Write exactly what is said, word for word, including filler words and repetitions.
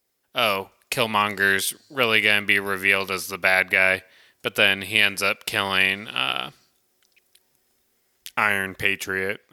oh, Killmonger's really going to be revealed as the bad guy. But then he ends up killing uh, Iron Patriot.